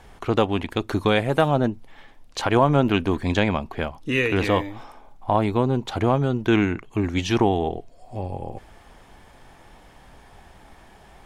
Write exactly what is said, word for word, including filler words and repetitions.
그러다 보니까 그거에 해당하는 자료 화면들도 굉장히 많고요. 예, 그래서 예. 아 이거는 자료 화면들을 위주로 어,